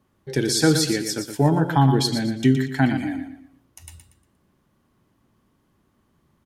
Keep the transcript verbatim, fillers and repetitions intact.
associates of former Congressman Duke Cunningham.